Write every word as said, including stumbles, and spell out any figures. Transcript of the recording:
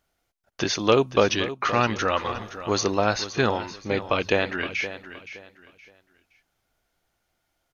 This low-budget crime drama was the last film made by Dandridge.